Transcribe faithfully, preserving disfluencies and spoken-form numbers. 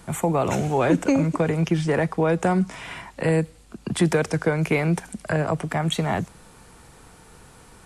fogalom volt, amikor én kisgyerek voltam. Csütörtökönként apukám csinált